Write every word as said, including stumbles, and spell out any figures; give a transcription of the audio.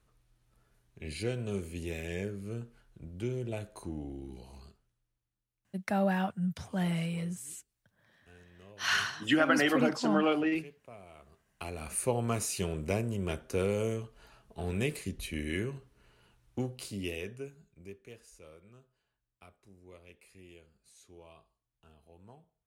Geneviève Delacour. Go out and play is... Did you have a neighborhood cool. similarly? À la formation d'animateurs en écriture ou qui aide des personnes à pouvoir écrire soit un roman,